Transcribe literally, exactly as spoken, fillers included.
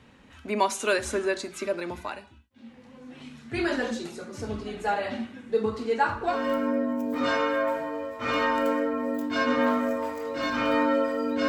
Vi mostro adesso gli esercizi che andremo a fare. Primo esercizio, possiamo utilizzare due bottiglie d'acqua.